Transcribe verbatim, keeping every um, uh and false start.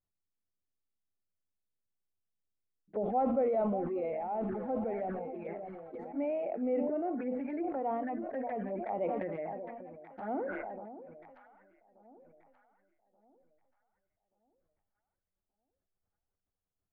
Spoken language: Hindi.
बहुत बढ़िया मूवी है यार, बहुत बढ़िया मूवी है। इसमें मेरे को ना बेसिकली फरहान अख्तर का जो कैरेक्टर है, हाँ।